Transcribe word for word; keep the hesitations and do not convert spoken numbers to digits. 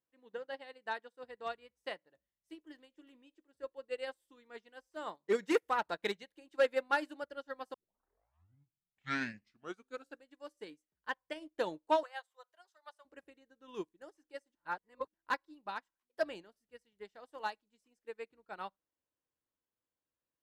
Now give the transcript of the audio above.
se mudando a realidade ao seu redor e etcétera. Simplesmente o limite para o seu poder é a sua imaginação. Eu, de fato, acredito que a gente vai ver mais uma transformação. Gente, mas eu quero saber de vocês. Até então, qual é a sua transformação preferida do Luffy? Não se esqueça de aqui embaixo. E também não se esqueça de deixar o seu like e de se inscrever aqui no canal.